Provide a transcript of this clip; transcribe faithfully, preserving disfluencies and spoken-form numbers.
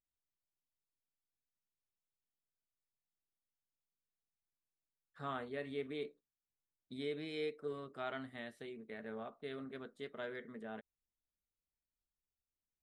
हाँ यार, ये भी ये भी एक कारण है, सही कह रहे हो आप, कि उनके बच्चे प्राइवेट में जा रहे